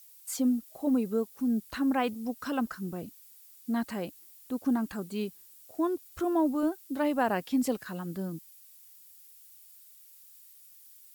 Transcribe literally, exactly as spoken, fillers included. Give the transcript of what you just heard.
सिम खमैबो खुनथाम ride book खालामखांबाय, नाथाय दुखुनांथाव दि खनफ्रोमावबो ड्राइबारा केन्सेल खालामदों।